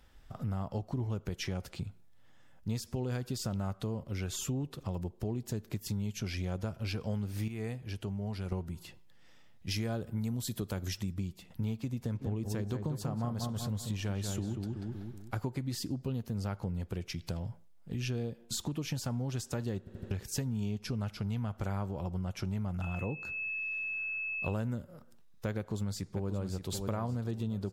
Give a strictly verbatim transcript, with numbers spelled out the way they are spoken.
na okrúhle pečiatky. Nespoliehajte sa na to, že súd alebo policajt, keď si niečo žiada, že on vie, že to môže robiť. Žiaľ, nemusí to tak vždy byť. Niekedy ten policajt, dokonca, dokonca máme skúsenosti, že aj súd, ako keby si úplne ten zákon neprečítal. Že skutočne sa môže stať aj, že chce niečo, na čo nemá právo alebo na čo nemá nárok, len tak, ako sme si povedali, za to správne vedenie do